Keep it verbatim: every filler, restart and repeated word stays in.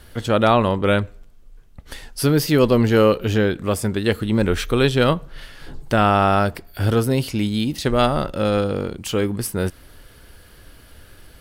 Pokračovat dál, no, bre. Co myslíš o tom, že, že vlastně teď jak chodíme do školy, že jo, tak hrozných lidí třeba člověk vůbec ne...